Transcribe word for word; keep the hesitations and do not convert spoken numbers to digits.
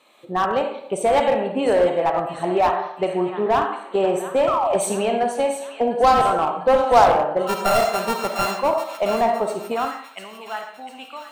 que se haya permitido desde la Concejalía de Cultura que esté exhibiéndose un cuadro, no, dos cuadros del dictador Francisco Franco en una exposición en un lugar público.